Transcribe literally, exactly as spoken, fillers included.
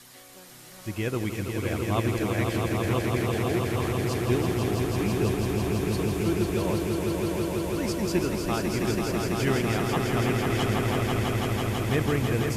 Together we can put our love into action and help others build some fruit of God. Please consider the party given during our upcoming mission, remembering that it's